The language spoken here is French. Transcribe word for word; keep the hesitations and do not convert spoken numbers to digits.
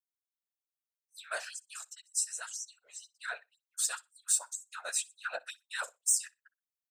La majorité de ses archives musicales nous servit au Centre international à la première officielle.